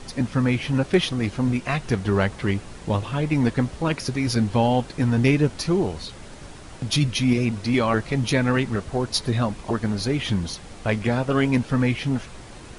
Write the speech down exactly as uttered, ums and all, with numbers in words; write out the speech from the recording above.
information efficiently from the Active Directory, while hiding the complexities involved in the native tools. G G A D R can generate reports to help organizations by gathering information